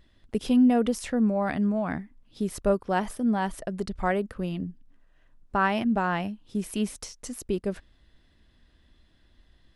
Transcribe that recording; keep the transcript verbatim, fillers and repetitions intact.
The king noticed her more and more. He spoke less and less of the departed queen. By and by he ceased to speak of her.